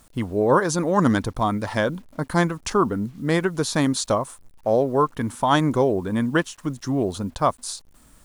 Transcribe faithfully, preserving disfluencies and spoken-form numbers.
He wore as an ornament upon the head a kind of turban made of the same stuff, all worked in fine gold and enriched with jewels and tufts.